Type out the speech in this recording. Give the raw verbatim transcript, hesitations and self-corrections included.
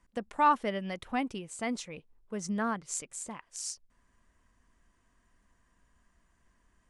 The Prophet in the twentieth century was not a success.